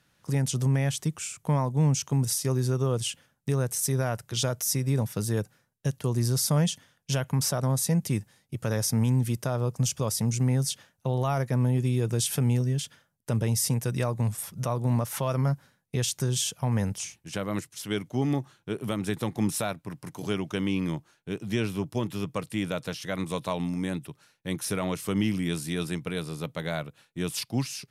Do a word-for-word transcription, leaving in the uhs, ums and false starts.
clientes domésticos, com alguns comercializadores de eletricidade que já decidiram fazer atualizações, já começaram a sentir, e parece-me inevitável que nos próximos meses a larga maioria das famílias também sinta de, algum, de alguma forma estes aumentos. Já vamos perceber como. Vamos então começar por percorrer o caminho desde o ponto de partida até chegarmos ao tal momento em que serão as famílias e as empresas a pagar esses custos.